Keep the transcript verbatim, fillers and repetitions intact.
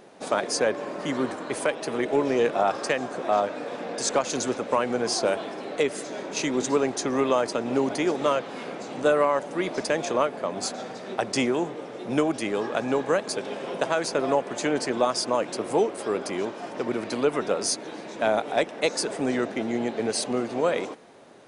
In fact, said he would effectively only uh, attend uh, discussions with the Prime Minister if she was willing to rule out a no deal. Now, there are three potential outcomes: a deal, no deal and no Brexit. The House had an opportunity last night to vote for a deal that would have delivered us uh, exit from the European Union in a smooth way.